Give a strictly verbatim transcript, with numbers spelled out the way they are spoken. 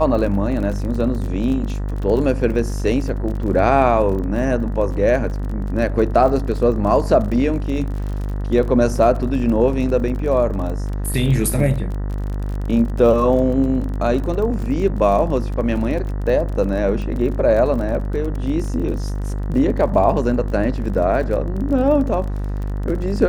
na Alemanha, né, assim, os anos vinte, toda uma efervescência cultural, né, do pós-guerra, né, coitado, as pessoas mal sabiam que, que ia começar tudo de novo e ainda bem pior, mas... Sim, justamente. Então, aí quando eu vi Bauhaus, tipo, a minha mãe é arquiteta, né, eu cheguei pra ela na época e eu disse, eu sabia que a Bauhaus ainda tá em atividade, ela, não, e tal, eu disse,